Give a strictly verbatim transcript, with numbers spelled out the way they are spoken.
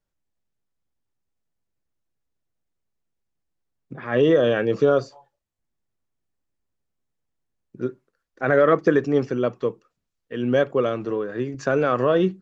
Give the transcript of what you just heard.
حقيقة يعني في ناس. انا جربت الاتنين في اللابتوب، الماك والاندرويد. هتيجي تسألني عن رأيي،